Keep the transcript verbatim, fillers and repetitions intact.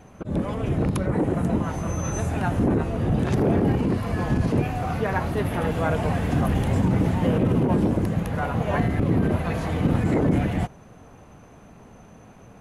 sia la stessa l'Edoardo posso